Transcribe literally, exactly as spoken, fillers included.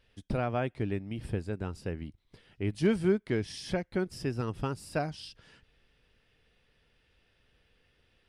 du travail que l'ennemi faisait dans sa vie. Et Dieu veut que chacun de ses enfants sache